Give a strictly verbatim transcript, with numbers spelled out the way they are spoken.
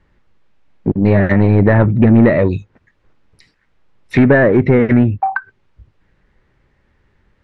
يعني دهب جميلة قوي. في بقى ايه تاني؟